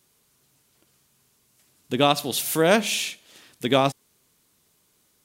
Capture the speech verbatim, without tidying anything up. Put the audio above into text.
The gospel's fresh. The gospel